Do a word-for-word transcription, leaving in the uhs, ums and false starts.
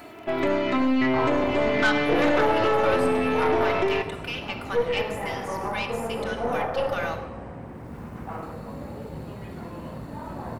Excel স্প্রেডশিটত ভৰ্তি কৰক।